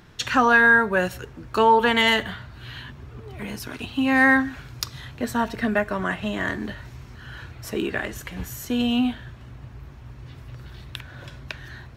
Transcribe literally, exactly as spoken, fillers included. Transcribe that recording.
color with gold in it. There it is right here. Guess I'll have to come back on my hand so you guys can see.